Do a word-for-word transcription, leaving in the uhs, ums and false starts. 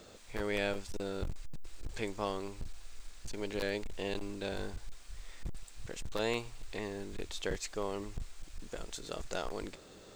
Here we have the ping pong Sigma Jag, and uh, press play, and it starts going, bounces off that one.